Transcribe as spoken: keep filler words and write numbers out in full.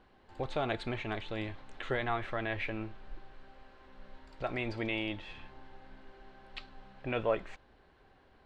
What's our next mission actually? Create an army for our nation. That means we need another like